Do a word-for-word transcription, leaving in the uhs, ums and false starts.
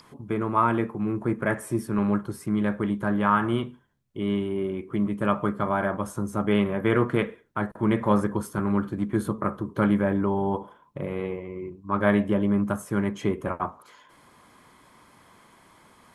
bene o male, comunque i prezzi sono molto simili a quelli italiani e quindi te la puoi cavare abbastanza bene. È vero che alcune cose costano molto di più, soprattutto a livello eh, magari di alimentazione, eccetera.